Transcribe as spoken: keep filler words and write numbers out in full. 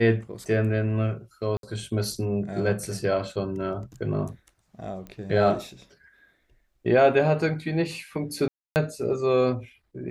Petrus, die haben den rausgeschmissen Ja, letztes okay. Jahr schon, ja, genau. Ah, okay. Ja, Ja, ich, ja, der hat irgendwie nicht funktioniert. Also